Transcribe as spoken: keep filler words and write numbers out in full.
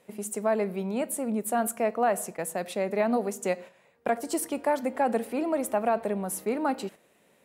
Фестиваля в Венеции «Венецианская классика», сообщает РИА Новости. Практически каждый кадр фильма реставраторы Мосфильма